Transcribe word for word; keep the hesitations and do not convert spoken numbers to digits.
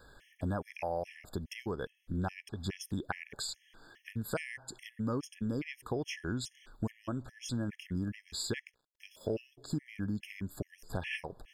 and that we all have to deal with it, not just the addicts. In fact, in most native cultures, when one person in a community was sick, the whole community came forth to help.